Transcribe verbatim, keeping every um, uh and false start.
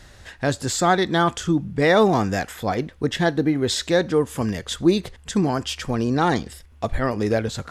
has decided now to bail on that flight, which had to be rescheduled from next week to March twenty-ninth. Apparently that is a